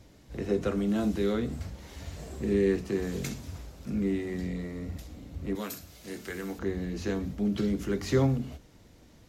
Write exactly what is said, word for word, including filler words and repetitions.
Es determinante hoy. Este, y, y bueno, esperemos que sea un punto de inflexión